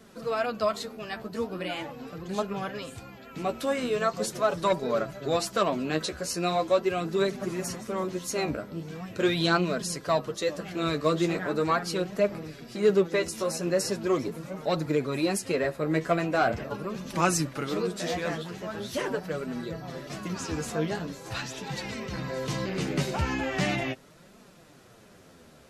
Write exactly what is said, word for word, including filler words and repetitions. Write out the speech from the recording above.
Razgovarao doček u neko drugo vreme, kad budeš odmorniji. Ma to je i onako stvar dogovora. Uostalom, ne čeka se Nova godina od uvek trideset prvog decembra. prvi januar se kao početak nove godine odomaćio tek hiljadu petsto osamdeset druge. od Gregorijanske reforme kalendara. Pazi, prevrnut ćeš jedan. Ja da prevrnem jedan. S tim se da sam ja.